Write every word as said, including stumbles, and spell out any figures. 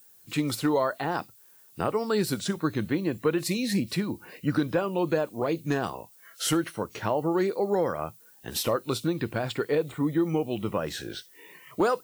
Through our app. Not only is it super convenient, but it's easy too. You can download that right now. Search for Calvary Aurora and start listening to Pastor Ed through your mobile devices. Well,